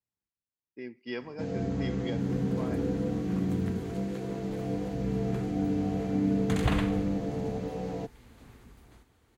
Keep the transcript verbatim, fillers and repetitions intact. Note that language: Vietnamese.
Tìm kiếm và các thứ, tìm kiếm ngoài.